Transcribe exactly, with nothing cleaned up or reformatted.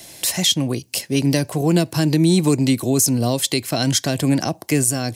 Fashion Week. Wegen der Corona-Pandemie wurden die großen Laufstegveranstaltungen abgesagt.